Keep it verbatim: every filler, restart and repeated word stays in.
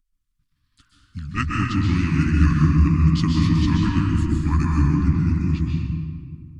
Il vecchio giornale americano c'è l'associazione che può formare